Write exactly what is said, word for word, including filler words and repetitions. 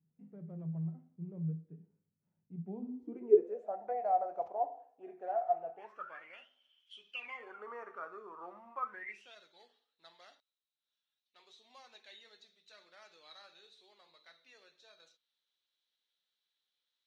பேப்பரில் பண்ணால் இன்னும் பெஸ்ட்டு. இப்போது சுருங்கிருச்சு. சன்டைட் ஆனதுக்கப்புறம் இருக்கிற அந்த பேஸ்ட்டை பாருங்கள், சுத்தமாக ஒன்றுமே இருக்காது, ரொம்ப மெலிசாக இருக்கும். நம்ம நம்ம சும்மா அந்த கையை வச்சு பிச்சா கூட அது வராது. ஸோ நம்ம கத்தியை வச்சு அதை